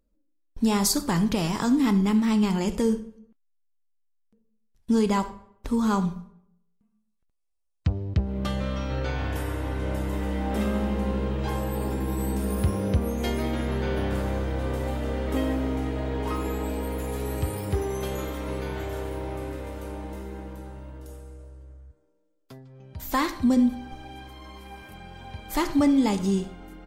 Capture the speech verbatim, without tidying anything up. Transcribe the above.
Nhà xuất bản Trẻ ấn hành năm hai nghìn không trăm lẻ bốn. Người đọc Thu Hồng. Phát minh. Phát minh là gì?